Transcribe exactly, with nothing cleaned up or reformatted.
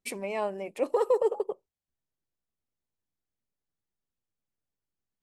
什么样的那种。